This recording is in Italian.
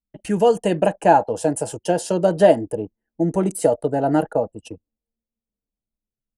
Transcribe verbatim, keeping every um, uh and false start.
È più volte braccato, senza successo, da Gentry, un poliziotto della Narcotici.